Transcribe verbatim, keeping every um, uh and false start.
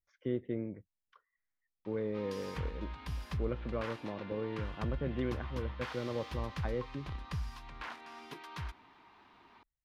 سكيتنج و... ولف بالعربيات مع عربوية. عامة دي من أحلى اللفات اللي أنا بطلعها في حياتي.